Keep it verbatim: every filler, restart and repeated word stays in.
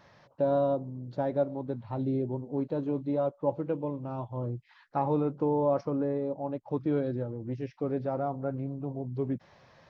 একটা জায়গার মধ্যে ঢালি এবং ওইটা যদি আর প্রফিটেবল না হয়, তাহলে তো আসলে অনেক ক্ষতি হয়ে যাবে, বিশেষ করে যারা আমরা নিম্ন মধ্যবিত্ত